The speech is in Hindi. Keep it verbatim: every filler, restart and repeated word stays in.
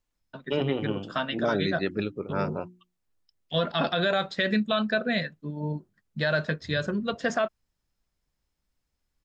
मान के हम्म चलिए हम्म फिर उस खाने हम्म, का मान आगे का। लीजिए बिल्कुल, हाँ हाँ। तो और अ- अगर आप छह दिन प्लान कर रहे हैं तो ग्यारह छह छियासठ, मतलब छह सात